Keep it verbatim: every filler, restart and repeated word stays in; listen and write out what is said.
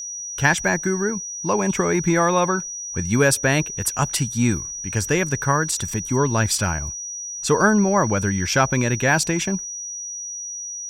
Cashback guru? Low intro A P R lover? With U S Bank, it's up to you because they have the cards to fit your lifestyle. So earn more whether you're shopping at a gas station